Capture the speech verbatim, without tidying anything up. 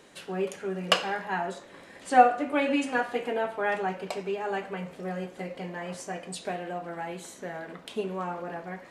way through the entire house. So the gravy is not thick enough where I'd like it to be. I like mine really thick and nice so I can spread it over rice, or quinoa, or whatever.